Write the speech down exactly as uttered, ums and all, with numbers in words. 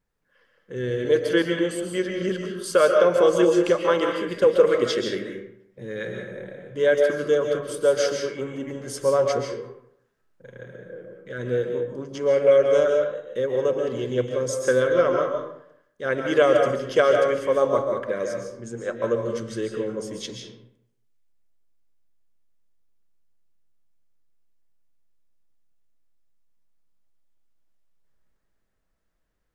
E, metroya biniyorsun. Bir, bir saatten fazla yolculuk yapman gerekiyor ki o tarafa geçebileyim. E, diğer türlü de otobüsler şu bu indi bindisi falan çok. E, yani bu, bu civarlarda ev olabilir. Yeni yapılan siteler var ama yani bir artı bir, iki artı bir falan bakmak lazım. Bizim alanın ucuza yakın olması için.